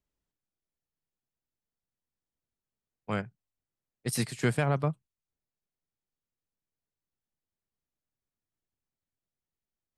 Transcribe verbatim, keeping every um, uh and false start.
Ouais. Et c'est ce que tu veux faire là-bas?